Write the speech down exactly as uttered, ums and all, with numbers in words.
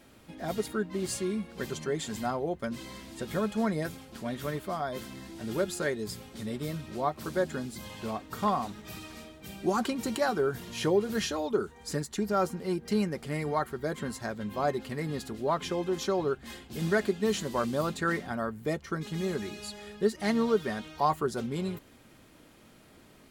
Abbotsford, B C. Registration is now open September twentieth, twenty twenty-five, and the website is Canadian Walk for Veterans dot com. Walking together, shoulder to shoulder. Since two thousand eighteen, the Canadian Walk for Veterans have invited Canadians to walk shoulder to shoulder in recognition of our military and our veteran communities. This annual event offers a meaningful